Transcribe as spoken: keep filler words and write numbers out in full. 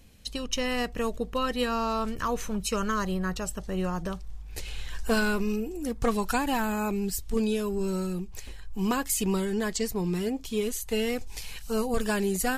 Știu ce preocupări au funcționarii în această perioadă. Provocarea, spun eu, maximă în acest moment este organizarea